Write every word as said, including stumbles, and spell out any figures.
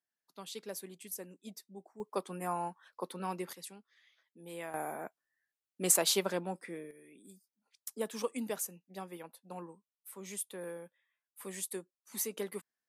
Pourtant, je sais que la solitude, ça nous hit beaucoup quand on est en, quand on est en dépression. Mais, euh, mais sachez vraiment que il y a toujours une personne bienveillante dans l'eau. Faut juste, euh, faut juste pousser quelques